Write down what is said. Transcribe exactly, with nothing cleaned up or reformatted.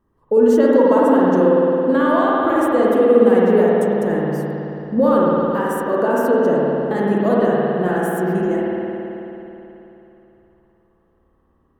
Olusegun Obasanjo na one president wey rule Nigeria two times, one as oga soldier and di other na as civilian.